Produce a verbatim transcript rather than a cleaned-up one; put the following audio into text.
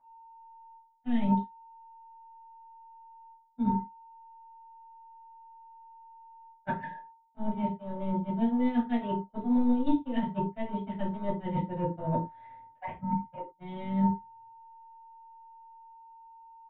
はい。うん。あ、そうですよね。自分でやはり子供の意志がしっかりし始めたりすると大変ですよね。